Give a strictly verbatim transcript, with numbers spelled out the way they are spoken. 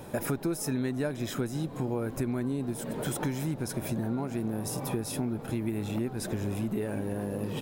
La photo, c'est le média que j'ai choisi pour témoigner de tout ce que je vis, parce que finalement j'ai une situation de privilégié, parce que je vis des, euh,